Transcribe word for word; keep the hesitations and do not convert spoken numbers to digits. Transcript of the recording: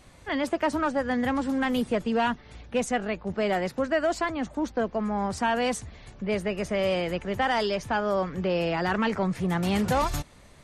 En este caso nos detendremos en una iniciativa que se recupera después de dos años justo, como sabes, desde que se decretara el estado de alarma, el confinamiento.